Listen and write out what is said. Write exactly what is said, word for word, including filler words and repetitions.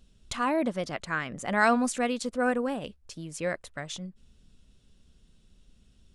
tired of it at times and are almost ready to throw it away, to use your expression.